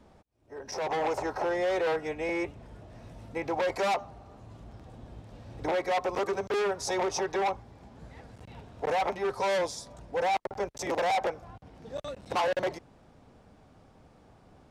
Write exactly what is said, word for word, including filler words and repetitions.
You're in trouble with your creator. You need, need to wake up. You need to wake up and look in the mirror and see what you're doing. What happened to your clothes? What happened to you? What happened? Am I gonna make you